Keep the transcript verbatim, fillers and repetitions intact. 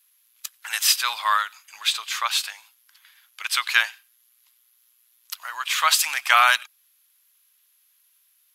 And it's still hard, and we're still trusting, but it's okay. Right? We're trusting that God